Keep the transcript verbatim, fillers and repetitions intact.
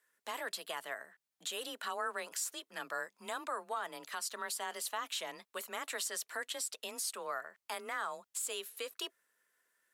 better together. J D Power ranks Sleep Number number one in customer satisfaction with mattresses purchased in-store. And now, save fifty percent